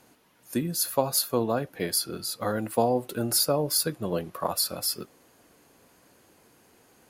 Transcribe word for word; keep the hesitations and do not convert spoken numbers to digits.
These phospholipases are involved in cell signaling processes.